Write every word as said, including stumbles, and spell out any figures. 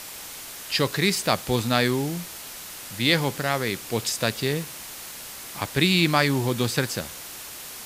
čo Krista poznajú v jeho pravej podstate a prijímajú ho do srdca.